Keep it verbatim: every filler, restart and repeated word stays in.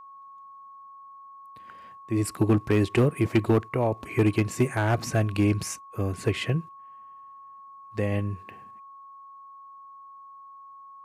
This is Google Play Store. If you go top here, you can see apps and games uh, section. Then